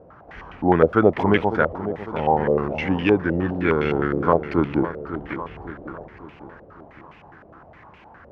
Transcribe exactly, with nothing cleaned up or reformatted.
où on a fait notre premier concert en juillet deux mille vingt-deux.